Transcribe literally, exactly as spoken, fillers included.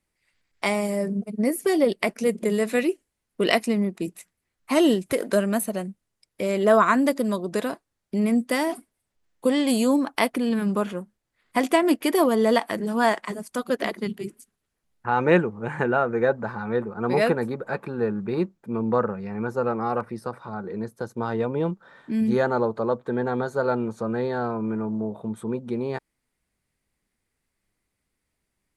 آه بالنسبة للأكل الدليفري والأكل من البيت، هل تقدر مثلا آه لو عندك المقدرة إن أنت كل يوم أكل من بره، هل تعمل كده ولا لأ اللي هو هتفتقد أكل البيت؟ هعمله. لا بجد هعمله. انا ممكن بجد؟ اجيب اكل البيت من بره، يعني مثلا اعرف في صفحه على الانستا اسمها يام يام. امم. دي انا لو طلبت منها مثلا صينيه من ام خمسمية جنيه